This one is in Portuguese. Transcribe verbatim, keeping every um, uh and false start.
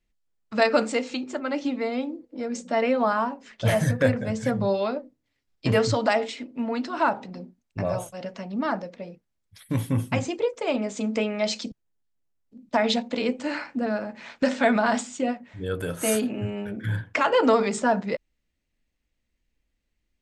Vai acontecer fim de semana que vem, e eu estarei lá, porque essa eu quero ver se é boa. E deu sold out muito rápido. A Nossa. galera tá animada pra ir. Aí sempre tem, assim, tem acho que tarja preta da, da farmácia, Meu Deus. tem cada nome, sabe?